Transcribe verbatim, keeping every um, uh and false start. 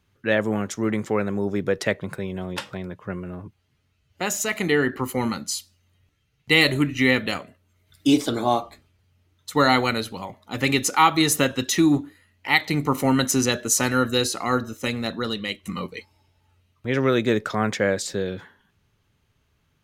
that everyone is rooting for in the movie, but technically, you know, he's playing the criminal. Best secondary performance. Dad, who did you have down? Ethan Hawke. It's where I went as well. I think it's obvious that the two acting performances at the center of this are the thing that really make the movie. We had a really good contrast to